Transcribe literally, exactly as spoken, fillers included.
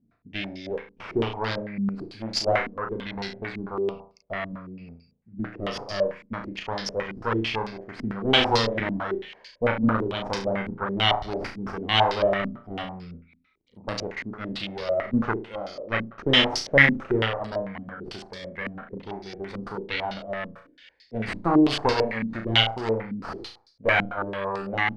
the programs whose life are going to be made miserable um, because of anti-trans legislation, which we're seeing a war with, and my, one of the ones I wanted to bring up was, was in Ireland, um, a bunch of anti, uh, uh, like trans, trans care among minors has been banned completely. There's also a ban of in schools going into bathrooms that are not